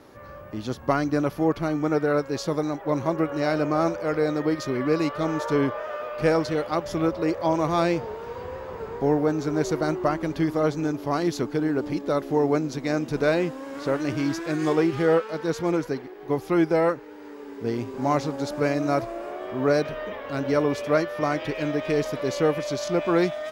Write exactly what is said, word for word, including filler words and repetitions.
He just banged in a four-time winner there at the Southern one hundred in the Isle of Man earlier in the week, so he really comes to Kells here absolutely on a high. Four wins in this event back in two thousand five, so could he repeat that four wins again today? Certainly he's in the lead here at this one as they go through there. The marshal displaying that red and yellow stripe flag to indicate that the surface is slippery.